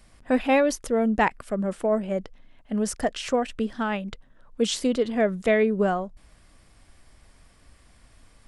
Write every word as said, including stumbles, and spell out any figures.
Her hair was thrown back from her forehead and was cut short behind, which suited her very well.